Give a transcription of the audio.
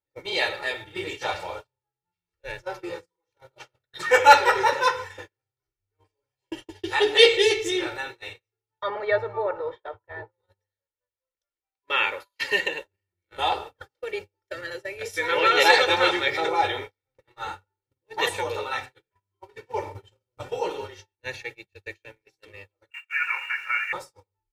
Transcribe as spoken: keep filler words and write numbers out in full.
Milyen em bé ritával? Nem nehéz, Szia, nem nehéz. Amúgy az a bordós sapkád. Máros. Na? Akkor itt tudtam el az egész. Ezt nem lehet, de mondjuk, ha várjunk. Már. Azt voltam a legtöbb. A bordó is. A bordó is. Ne segítsetek, semmit nem ér. Azt mondom.